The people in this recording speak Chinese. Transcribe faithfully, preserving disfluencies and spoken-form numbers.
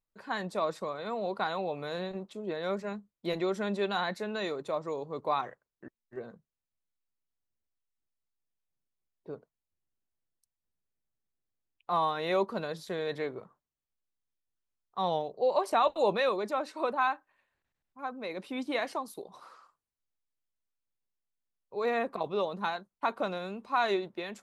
看教授，因为我感觉我们就是研究生，研究生阶段还真的有教授会挂人。人对，嗯，也有可能是因为这个。哦，我我想我们有个教授他，他每个 P P T 还上锁，我也搞不懂他，他可能怕有别人